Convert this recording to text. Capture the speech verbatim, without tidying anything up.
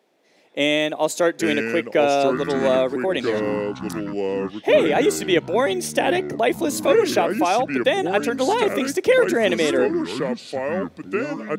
And I'll start doing and a quick uh, little uh, quick, recording here. Uh, little, uh, recording hey, I used to be a boring, static, lifeless Photoshop hey, file, but then I turned to live thanks to Character Animator. Photoshop file, but then I